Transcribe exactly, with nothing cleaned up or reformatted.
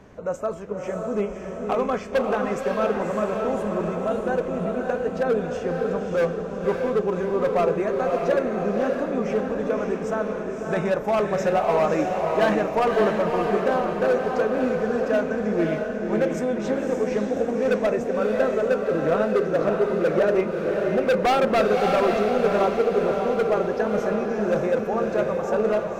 دا تاسو کوم شیمپو دی هغه ما شپږ دانې استعمال کوم ما د توس مردي مال دار کوي دې ته چا ویل شیمپو زموږ د ډاکټر د ورزيرو د پاره دی ته چا ویل دنیا کوم یو شیمپو دی چې د انسان د هیر فال مسله اواري یا هیر فال ګول کنټرول کوي دا د چا ویل کنه چا ته دی ویلي ونه څه ویل شي د شیمپو کوم ډیر لپاره استعمال دا غلط رجحان د خلکو کوم لګیا دی موږ بار بار د تداوی چونو د راتلو د ډاکټر د پاره د چا مسلې دي د هیر فال چا مسله